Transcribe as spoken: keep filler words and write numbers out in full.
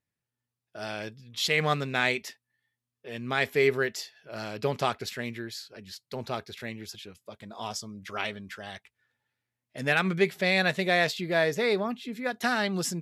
Uh, Shame on the Night. And my favorite, uh, Don't Talk to Strangers. I just Don't Talk to Strangers. Such a fucking awesome driving track. And then I'm a big fan. I think I asked you guys, hey, why don't you, if you got time, listen